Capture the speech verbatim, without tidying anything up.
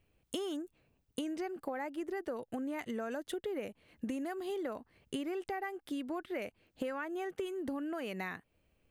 ᱤᱧ ᱤᱧᱨᱮᱱ ᱠᱚᱲᱟ ᱜᱤᱫᱽᱨᱟᱹ ᱫᱚ ᱩᱱᱤᱭᱟᱜ ᱞᱚᱞᱚ ᱪᱷᱩᱴᱤ ᱨᱮ ᱫᱤᱱᱟᱹᱢ ᱦᱤᱞᱳᱜ ᱤᱨᱟᱹᱞ ᱴᱟᱲᱟᱝ ᱠᱤᱵᱳᱨᱰ ᱨᱮ ᱦᱮᱣᱟ ᱧᱮᱞᱛᱮᱧ ᱫᱷᱚᱱᱱᱚ ᱮᱱᱟ ᱾